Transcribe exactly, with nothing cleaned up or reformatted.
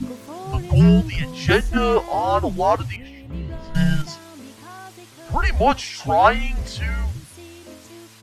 the agenda on a lot of these streams is pretty much trying to